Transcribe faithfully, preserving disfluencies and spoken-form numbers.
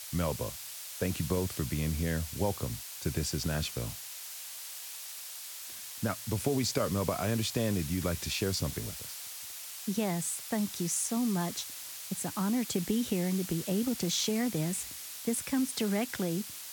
Melba, thank you both for being here. Welcome to This Is Nashville. Now, before we start, Melba, I understand that you'd like to share something with us. Yes, thank you so much. It's an honor to be here and to be able to share this. This comes directly